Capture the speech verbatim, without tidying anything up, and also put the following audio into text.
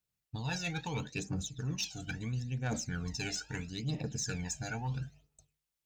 Малайзия готова к тесному сотрудничеству с другими делегациями в интересах проведения этой совместной работы.